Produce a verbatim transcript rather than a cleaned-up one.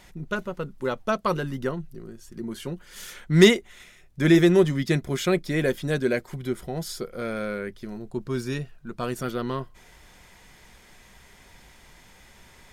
pas, pas, pas, voilà, pas par de la Ligue un, c'est l'émotion, mais de l'événement du week-end prochain qui est la finale de la Coupe de France, euh, qui vont donc opposer le Paris Saint-Germain